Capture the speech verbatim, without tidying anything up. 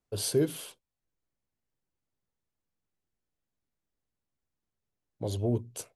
الصيف. مظبوط.